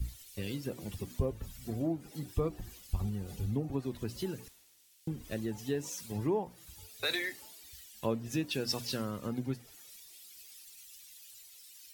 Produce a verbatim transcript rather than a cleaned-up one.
caractérise entre pop, groove, hip-hop, parmi de nombreux autres styles. Alias Yes, bonjour. Salut. Alors, on disait, tu as sorti un, un nouveau